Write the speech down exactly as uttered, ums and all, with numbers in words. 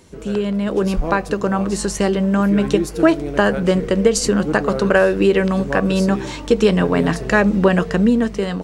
Tiene un impacto económico y social enorme que cuesta de entender si uno está acostumbrado a vivir en un camino que tiene buenas, buenos caminos, tiene